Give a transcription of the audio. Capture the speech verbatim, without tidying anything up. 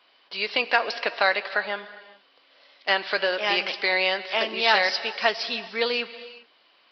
Do you think that was cathartic for him? And for the, and, the experience that you yes, shared? And yes, because he really